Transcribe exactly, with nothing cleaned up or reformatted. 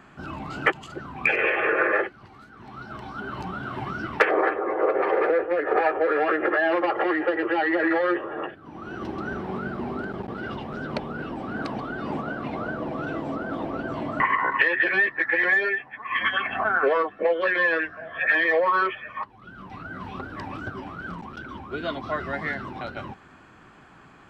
forty-one command, about forty seconds now, you got yours? Engine eight to command, we're pulling in. Any orders? We're gonna park right here. Okay.